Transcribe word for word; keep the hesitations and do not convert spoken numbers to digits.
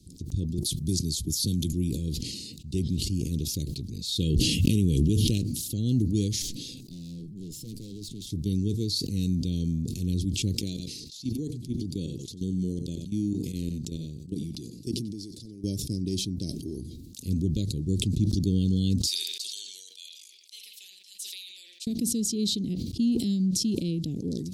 the public's business with some degree of dignity and effectiveness. So anyway, with that fond wish, uh, we'll thank our listeners for being with us. And um, and as we check out, Steve, where can people go to learn more about you and uh, what you do? They can visit commonwealth foundation dot org. And Rebecca, where can people go online to, to learn more about you? They can find the Pennsylvania Motor Truck Association at P M T A dot org.